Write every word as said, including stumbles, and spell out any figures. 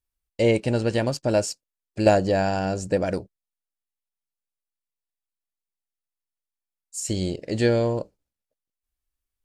Eh, que nos vayamos para las playas de Barú. Sí, yo,